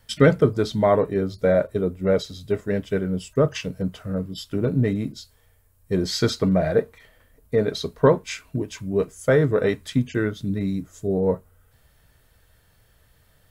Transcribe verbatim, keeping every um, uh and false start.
Strength of this model is that it addresses differentiated instruction in terms of student needs. It is systematic in its approach, which would favor a teacher's need for